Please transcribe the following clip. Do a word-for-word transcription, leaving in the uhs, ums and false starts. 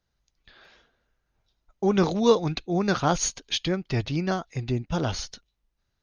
Ohne Ruhe und ohne Rast stürmt der Diener in den Palast.